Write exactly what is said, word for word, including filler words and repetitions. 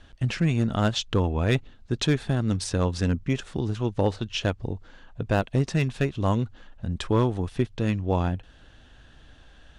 Entering an arched doorway, the two found themselves in a beautiful little vaulted chapel, about eighteen feet long and twelve or fifteen wide.